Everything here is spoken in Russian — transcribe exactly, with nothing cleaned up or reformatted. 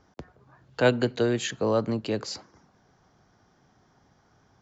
как готовить шоколадный кекс